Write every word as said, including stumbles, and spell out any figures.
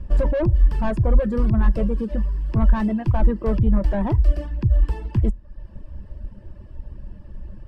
तो को खास तौर पर जरूर बना के देखिए, क्योंकि खाने में काफ़ी प्रोटीन होता है।